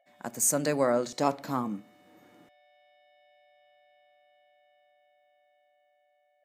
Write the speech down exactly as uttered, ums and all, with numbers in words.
at the sunday world dot com.